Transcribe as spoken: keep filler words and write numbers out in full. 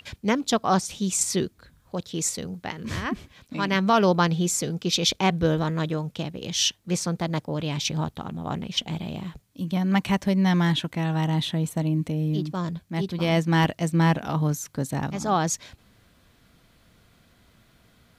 Nem csak azt hisszük, hogy hiszünk benne, hanem valóban hiszünk is, és ebből van nagyon kevés. Viszont ennek óriási hatalma van és ereje. Igen, meg hát, hogy nem mások elvárásai szerint éljünk. Így van. Mert így ugye van. Ez már, ez már ahhoz közel van. Ez az.